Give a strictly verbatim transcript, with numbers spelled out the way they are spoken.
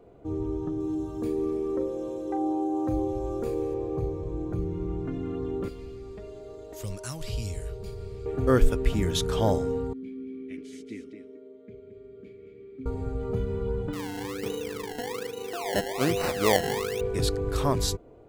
From out here, Earth appears calm and still. That Earth wall is constant.